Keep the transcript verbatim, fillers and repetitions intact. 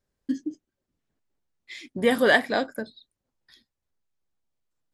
دي هاخد اكل اكتر.